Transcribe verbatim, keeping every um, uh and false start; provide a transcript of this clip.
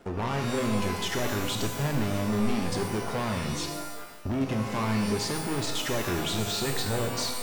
A wide range of strikers depending on the needs of the clients. We can find the simplest strikers of six volts,